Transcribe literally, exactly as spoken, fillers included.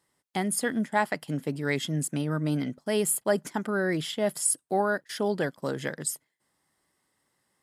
and certain traffic configurations may remain in place, like temporary shifts or shoulder closures.